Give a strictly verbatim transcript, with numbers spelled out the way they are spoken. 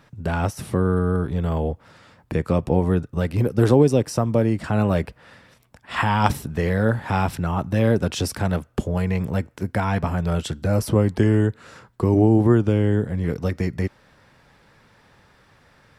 asked for, you know, pick up over, like, you know, there's always like somebody kind of like half there, half not there. That's just kind of pointing, like the guy behind the register, that's right there, go over there. And you like, they, they,